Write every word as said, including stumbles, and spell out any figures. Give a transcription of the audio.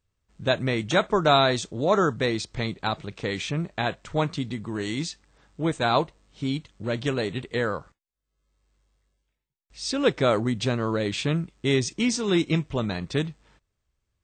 that may jeopardize water-based paint application at twenty degrees without heat-regulated air. Silica regeneration is easily implemented